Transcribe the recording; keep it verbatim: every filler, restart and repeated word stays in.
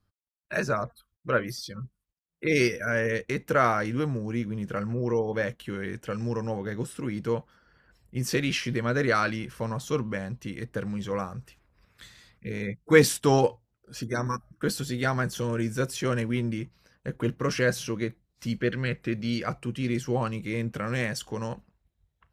Esatto, bravissimo. E, eh, e tra i due muri, quindi tra il muro vecchio e tra il muro nuovo che hai costruito, inserisci dei materiali fonoassorbenti e termoisolanti. E questo si chiama, questo si chiama insonorizzazione, quindi è quel processo che ti permette di attutire i suoni che entrano e escono